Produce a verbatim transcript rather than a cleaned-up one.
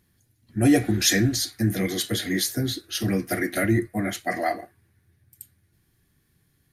No hi ha consens entre els especialistes sobre el territori on es parlava.